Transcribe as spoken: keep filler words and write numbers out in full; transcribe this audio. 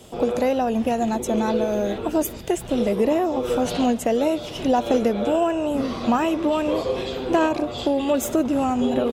Locul trei la Olimpiada Națională a fost destul de greu, au fost mulți elevi, la fel de buni, mai buni, dar cu mult studiu am reușit.